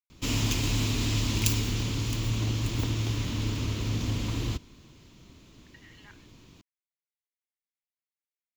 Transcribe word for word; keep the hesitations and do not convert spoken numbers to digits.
لا.